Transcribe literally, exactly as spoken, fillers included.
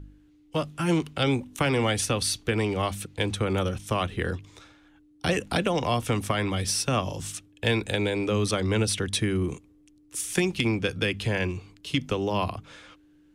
Well, I'm I'm finding myself spinning off into another thought here. I, I don't often find myself, and, and then those I minister to, thinking that they can keep the law.